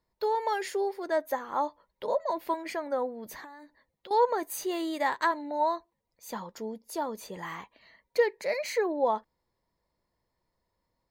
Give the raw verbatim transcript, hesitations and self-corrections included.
多么舒服的澡，多么丰盛的午餐，多么惬意的按摩！小猪叫起来，这真是我